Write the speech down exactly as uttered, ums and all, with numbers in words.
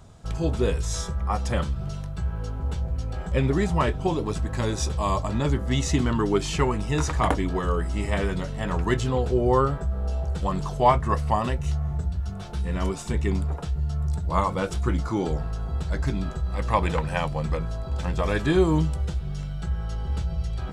pulled this at him. And the reason why I pulled it was because uh, another V C member was showing his copy where he had an, an original ore on quadraphonic, and I was thinking, wow, that's pretty cool. I couldn't, I probably don't have one, but turns out I do.